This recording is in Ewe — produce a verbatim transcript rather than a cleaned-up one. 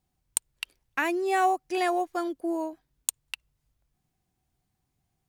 Anyiawo klẽ woƒe ŋkuwo.